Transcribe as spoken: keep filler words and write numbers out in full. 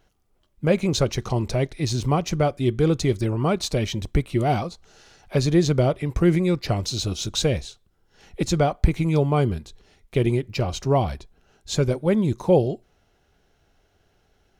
Making such a contact is as much about the ability of the remote station to pick you out as it is about improving your chances of success. It's about picking your moment, getting it just right, so that when you call,